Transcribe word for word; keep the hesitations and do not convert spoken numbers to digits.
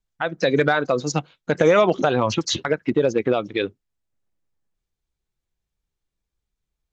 حابب التجربه يعني تخصصها، كانت تجربه مختلفه، ما شفتش حاجات كتيره زي كده قبل كده.